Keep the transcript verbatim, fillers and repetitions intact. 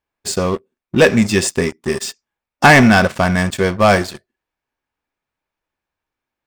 So let me just state this. I am not a financial advisor.